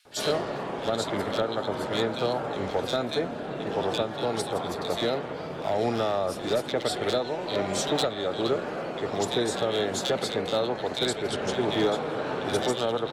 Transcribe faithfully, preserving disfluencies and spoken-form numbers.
Esto van a significar un acontecimiento importante y por lo tanto nuestra felicitación a una ciudad que ha perseverado en su candidatura, que como ustedes saben se ha presentado por tres veces consecutivas y después de haberlo